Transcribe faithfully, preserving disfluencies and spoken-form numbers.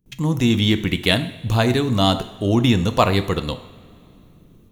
വിഷ്ണുദേവിയെ പിടിക്കാൻ ഭൈരവ് നാഥ് ഓടിയെന്ന് പറയപ്പെടുന്നു.